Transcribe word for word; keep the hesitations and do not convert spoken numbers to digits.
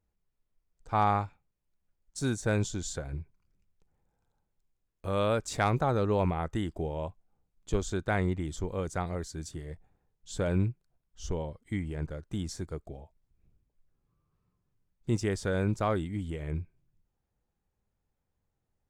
他自称是神，而强大的罗马帝国就是但以理书二章二十节神所预言的第四个国，并且神早已预言